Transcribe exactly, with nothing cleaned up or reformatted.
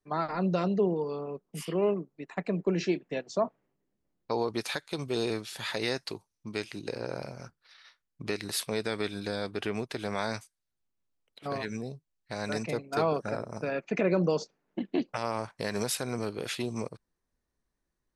مع عنده عنده كنترول بيتحكم بكل شيء بالتالي، صح؟ هو بيتحكم ب... في حياته بال بال اسمه ايه ده بال... بالريموت اللي معاه. اه. فاهمني؟ يعني انت لكن اه كانت بتبقى فكره جامده اصلا. اه يعني مثلا لما بيبقى فيه